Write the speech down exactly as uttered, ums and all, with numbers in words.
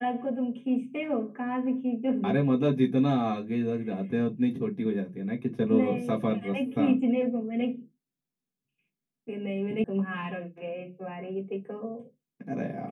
रग को तुम खींचते हो, कहाँ से खींचोगे? अरे मतलब जितना आगे तक जाते हैं उतनी छोटी हो जाती है ना, कि चलो नहीं सफर मैंने रास्ता। खींचने को मैंने नहीं मैंने तुम हारोगे इस बार, ये देखो। अरे यार